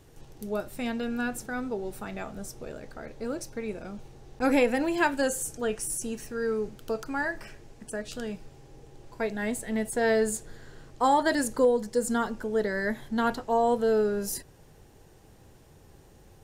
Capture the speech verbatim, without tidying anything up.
what fandom that's from, but we'll find out in the spoiler card. It looks pretty though. Okay, then we have this like see-through bookmark. It's actually quite nice, and it says, "All that is gold does not glitter. Not all those